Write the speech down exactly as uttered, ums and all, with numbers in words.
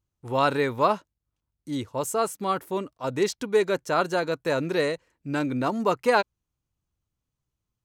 ವಾರೆವ್ಹಾ! ಈ ಹೊಸ ಸ್ಮಾರ್ಟ್ಫೋನ್ ಅದೆಷ್ಟ್ ಬೇಗ ಚಾರ್ಜ್ ಆಗತ್ತೆ ಅಂದ್ರೆ ನಂಗ್ ನಂಬಕ್ಕೇ ಆಗ್ತಿಲ್ಲ!